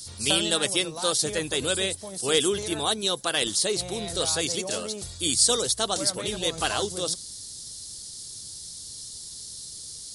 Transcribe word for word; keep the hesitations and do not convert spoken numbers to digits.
mil novecientos setenta y nueve fue el último año para el seis punto seis litros y solo estaba disponible para autos